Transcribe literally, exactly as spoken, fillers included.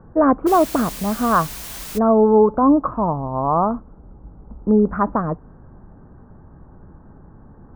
เวลาที่เราตัดนะคะเราต้องขอมีภาษา